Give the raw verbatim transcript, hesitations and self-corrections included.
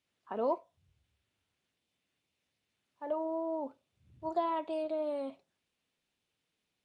Hallo? Hallo? Hvor er dere?